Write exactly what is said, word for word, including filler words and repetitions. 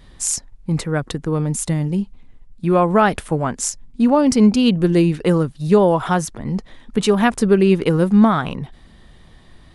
interrupted the woman sternly. "You are right for once. You won't indeed believe ill of your husband, but you'll have to believe ill of mine."